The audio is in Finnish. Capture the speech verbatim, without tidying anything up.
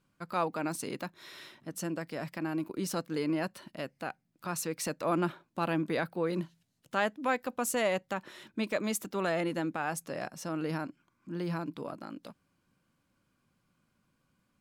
kaukana siitä. Et sen takia ehkä nämä niin kuin isot linjat, että kasvikset on parempia kuin, tai että vaikkapa se, että mikä, mistä tulee eniten päästöjä, se on lihan, lihan tuotanto.